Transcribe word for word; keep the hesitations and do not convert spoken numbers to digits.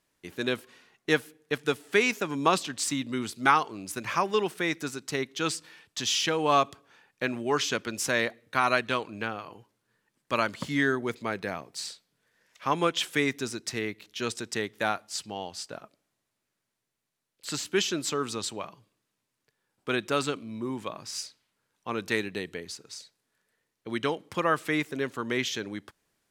And if, if, if the faith of a mustard seed moves mountains, then how little faith does it take just to show up and worship and say, God, I don't know, but I'm here with my doubts? How much faith does it take just to take that small step? Suspicion serves us well, but it doesn't move us on a day-to-day basis. And we don't put our faith in information, we